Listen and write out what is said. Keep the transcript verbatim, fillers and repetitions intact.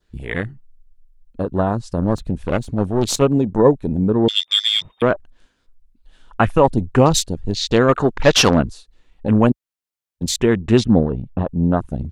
Here? At last, I must confess, my voice suddenly broke in the middle of a threat. I felt a gust of hysterical petulance and went and stared dismally at nothing.